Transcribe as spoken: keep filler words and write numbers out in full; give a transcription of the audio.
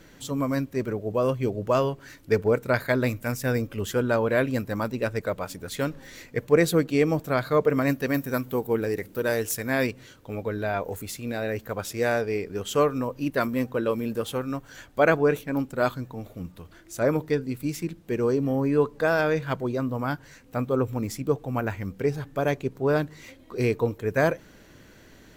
sumamente preocupados y ocupados de poder trabajar las instancias de inclusión laboral y en temáticas de capacitación. Es por eso que hemos trabajado permanentemente tanto con la directora del SENADI como con la Oficina de la Discapacidad de, de Osorno y también con la Humilde Osorno para poder generar un trabajo en conjunto. Sabemos que es difícil, pero hemos ido cada vez apoyando más tanto a los municipios como a las empresas para que puedan eh, concretar